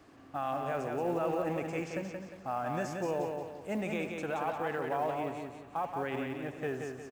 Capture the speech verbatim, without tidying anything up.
Uh, it has a low-level indication, uh, and this will indicate to the operator while he's operating if his